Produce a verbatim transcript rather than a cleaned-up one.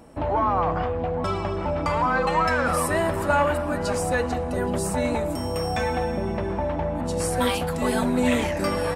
Wow. My will. You sent flowers, but you said you didn't receive. But you said you didn't need them.